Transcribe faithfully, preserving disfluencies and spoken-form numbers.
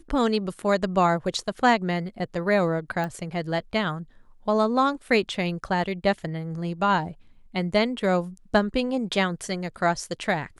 the pony before the bar which the flagman at the railroad crossing had let down, while a long freight train clattered deafeningly by, and then drove bumping and jouncing across the tracks.